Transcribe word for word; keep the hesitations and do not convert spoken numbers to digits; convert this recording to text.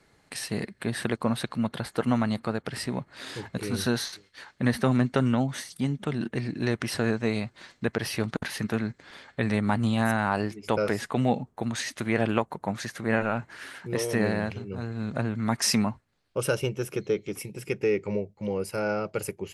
que se, que se le conoce como trastorno maníaco depresivo. Ok. Entonces, en este momento no siento el, el- el episodio de depresión, pero siento el, el de manía al Y tope. Es estás, como, como si estuviera loco, como si estuviera no, me este, al, imagino. al- al máximo. O sea, sientes que te, que sientes que te, como, como esa persecución.